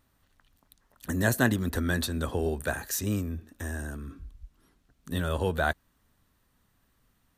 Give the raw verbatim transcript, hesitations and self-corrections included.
And that's not even to mention the whole vaccine, um, you know, the whole vaccine.